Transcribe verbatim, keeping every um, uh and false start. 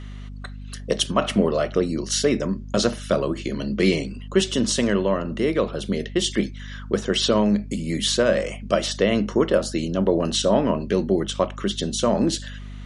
it's much more likely you'll see them as a fellow human being. Christian singer Lauren Daigle has made history with her song You Say by staying put as the number one song on Billboard's Hot Christian Songs